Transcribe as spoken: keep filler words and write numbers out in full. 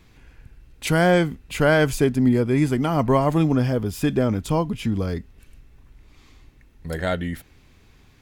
Trav, Trav said to me the other day, he's like, nah, bro, I really want to have a sit down and talk with you. Like, like how do you?